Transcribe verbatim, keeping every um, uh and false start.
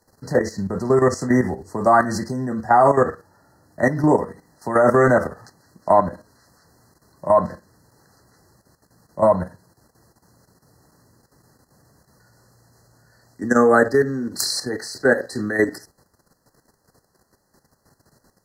temptation, but deliver us from evil. For thine is the kingdom, power, and glory, forever and ever. Amen. Amen. Amen. You know, I didn't expect to make